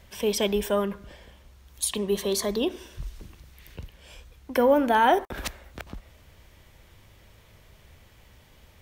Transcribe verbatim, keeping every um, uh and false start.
Face I D phone, it's gonna be Face I D. Go on that.